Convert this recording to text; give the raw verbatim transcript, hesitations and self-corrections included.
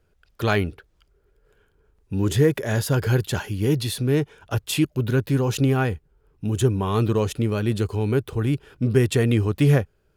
Client: "مجھے ایک ایسا گھر چاہیے جس میں اچھی قدرتی روشنی آئے۔ مجھے ماند روشنی والی جگہوں میں تھوڑی بے چینی ہوتی ہے۔"